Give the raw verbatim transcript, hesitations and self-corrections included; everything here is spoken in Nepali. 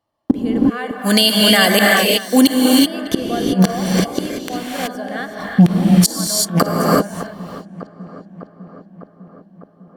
भिडभाड हुने हुनाले उनी केवल दस कि पन्ध्र जना